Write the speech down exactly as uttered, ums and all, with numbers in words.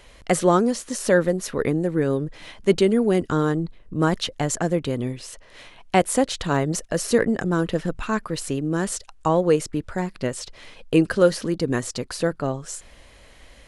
As long as the servants were in the room, the dinner went on much as other dinners. At such times, a certain amount of hypocrisy must always be practiced in closely domestic circles.